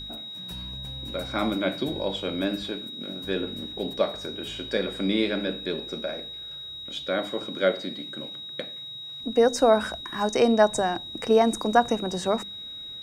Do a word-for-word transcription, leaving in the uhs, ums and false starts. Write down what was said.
Daar gaan we naartoe als we mensen willen contacten. Dus telefoneren met beeld erbij. Dus daarvoor gebruikt u die knop. Ja. Beeldzorg houdt in dat de cliënt contact heeft met de zorg.